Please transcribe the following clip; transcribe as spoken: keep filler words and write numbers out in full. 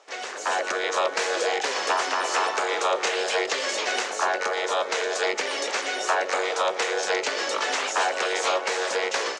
I dream of music. I dream of music. I dream of music. I dream of music. I dream of music.